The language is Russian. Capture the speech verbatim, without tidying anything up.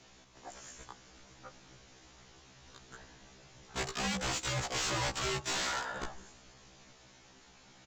Открой доставку салфеток.